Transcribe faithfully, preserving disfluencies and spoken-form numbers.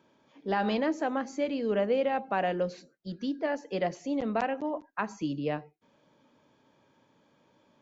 La amenaza más seria y duradera para los hititas era sin embargo Asiria.